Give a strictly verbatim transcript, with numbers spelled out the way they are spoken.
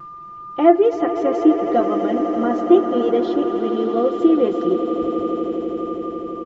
Every successive government must take leadership renewal seriously.